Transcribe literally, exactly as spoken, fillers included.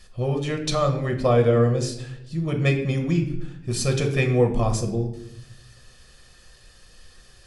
"Hold your tongue," replied Aramis. "You would make me weep, if such a thing were possible."